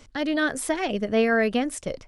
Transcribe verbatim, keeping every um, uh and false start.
I do not say that they are against it.